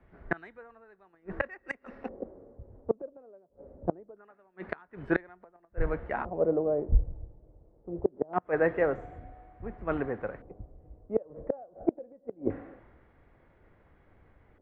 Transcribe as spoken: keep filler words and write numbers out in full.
नहीं पैदा होना था देख भाई, तो तेरे पे लगा नहीं पैदा होना था मैं कहाँ से दूसरे ग्राम पैदा होना था रे भाई, क्या हमारे लोग आए तुमको जहाँ पैदा किया बस वही तुम्हारे लिए बेहतर है। ये उसका उसकी तरबियत चलिए